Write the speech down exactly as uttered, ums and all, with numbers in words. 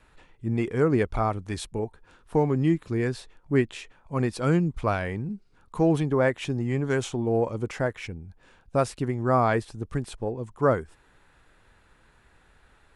in the earlier part of this book, form a nucleus which, on its own plane, calls into action the universal law of attraction, thus giving rise to the principle of growth.